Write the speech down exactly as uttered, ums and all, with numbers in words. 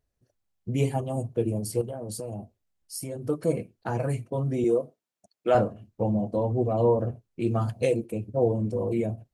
diez años de experiencia ya, o sea, siento que ha respondido, claro, como todo jugador, y más él que es joven todavía,